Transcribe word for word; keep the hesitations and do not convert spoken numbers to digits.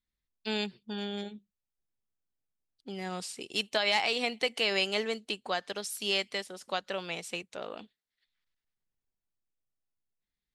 Ujú. No, sí. Y todavía hay gente que ven el veinticuatro siete esos cuatro meses y todo.